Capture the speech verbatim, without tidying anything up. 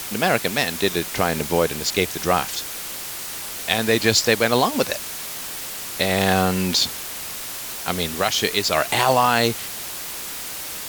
The American men did try and avoid and escape the draft. And they just, they went along with it. And, I mean, Russia is our ally.